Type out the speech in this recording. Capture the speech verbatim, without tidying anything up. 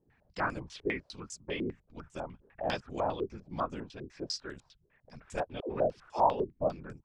Ganem's face was bathed with them, as well as his mother's and sisters', and Setna left all abundance